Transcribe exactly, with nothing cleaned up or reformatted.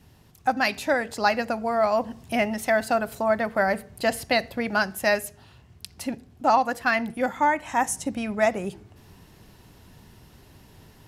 of my church, Light of the World, in Sarasota, Florida, where I've just spent three months, says to all the time, your heart has to be ready.